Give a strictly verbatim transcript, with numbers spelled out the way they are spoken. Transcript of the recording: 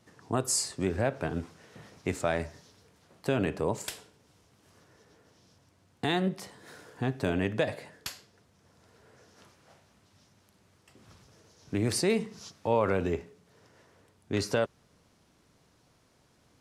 What will happen if I turn it off and I turn it back? Do you see? Already we start